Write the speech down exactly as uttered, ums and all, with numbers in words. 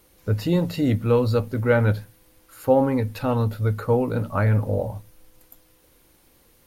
The T N T blows up the granite, forming a tunnel to the coal and iron ore.